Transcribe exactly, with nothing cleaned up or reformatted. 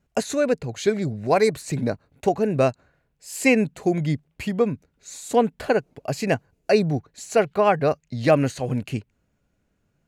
ꯑꯁꯣꯏꯕ ꯊꯧꯁꯤꯜꯒꯤ ꯋꯥꯔꯦꯞꯁꯤꯡꯅ ꯊꯣꯛꯍꯟꯕ ꯁꯦꯟ-ꯊꯨꯝꯒꯤ ꯐꯤꯚꯝ ꯁꯣꯟꯊꯔꯛꯄ ꯑꯁꯤꯅ ꯑꯩꯕꯨ ꯁꯔꯀꯥꯔꯗ ꯌꯥꯝꯅ ꯁꯥꯎꯍꯟꯈꯤ꯫